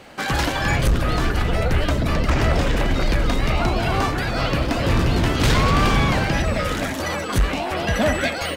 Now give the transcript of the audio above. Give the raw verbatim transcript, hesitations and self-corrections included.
Perfect.